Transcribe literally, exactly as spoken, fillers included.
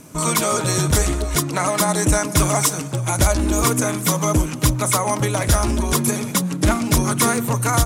Good know they pay. Now not the time to hustle. I got no time for bubble. Cause I won't be like Dangote. Dango, I drive for car.